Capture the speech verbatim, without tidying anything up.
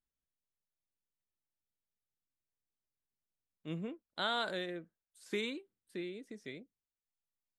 Ujú. Ah, eh, sí, sí, sí, sí.